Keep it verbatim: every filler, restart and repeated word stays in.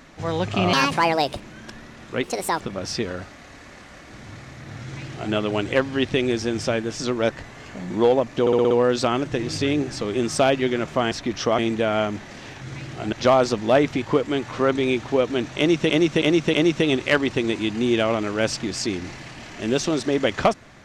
We're looking uh, at Prior Lake. Right to the south of us here. Another one. Everything is inside. This is a wreck. Roll-up doors on it that you're seeing. So inside you're going to find rescue truck and um, Jaws of Life equipment, cribbing equipment, anything, anything, anything, anything and everything that you'd need out on a rescue scene. And this one's made by custom.